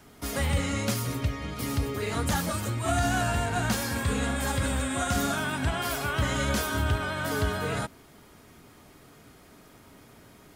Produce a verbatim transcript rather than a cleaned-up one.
We on top of the world. We on top of the world.